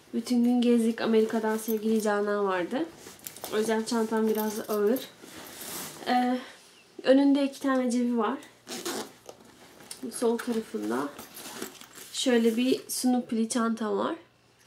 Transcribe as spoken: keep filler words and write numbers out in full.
Bütün gün gezdik. Amerika'dan sevgili Canan vardı. O yüzden çantam biraz ağır. Ee, önünde iki tane cebi var. Sol tarafında şöyle bir Snoopy'li çantam var.